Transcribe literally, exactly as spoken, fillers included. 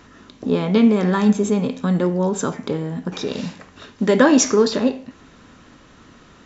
yeah, then there are lines, isn't it, on the walls of the okay, the door is closed, right?